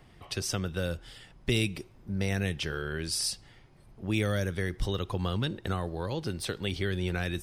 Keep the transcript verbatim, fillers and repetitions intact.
to some of the big managers, we are at a very political moment in our world, and certainly here in the United